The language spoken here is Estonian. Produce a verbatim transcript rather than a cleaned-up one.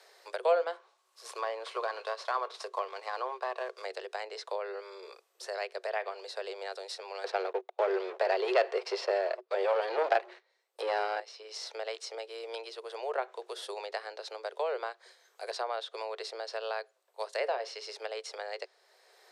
number kolme, sest ma olin just lugenud ühest raamatust, et kolm on hea number, meid oli bändis kolm, see väike perekond, mis oli, mina tundsin, mul on seal nagu kolm pereliiget, ehk siis see oli oluline number. Ja siis me leidsimegi mingisuguse murraku, kus suumi tähendas number kolme, aga samas, kui me uudisime selle kohta edasi, siis me leidsime näiteks